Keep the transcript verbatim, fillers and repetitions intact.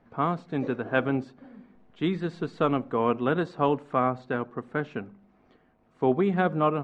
passed into the heavens, Jesus the Son of God, let us hold fast our profession. For we have not a